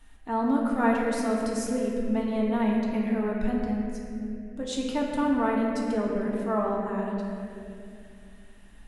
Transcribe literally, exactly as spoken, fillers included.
Alma cried herself to sleep many a night in her repentance, but she kept on writing to Gilbert for all that.